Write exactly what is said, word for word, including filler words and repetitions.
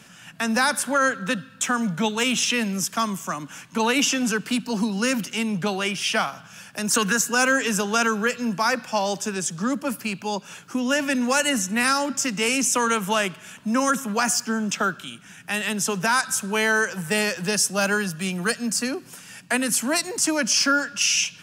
And that's where the term Galatians come from. Galatians are people who lived in Galatia. And so this letter is a letter written by Paul to this group of people who live in what is now today sort of like northwestern Turkey. And, and so that's where the, this letter is being written to. And it's written to a church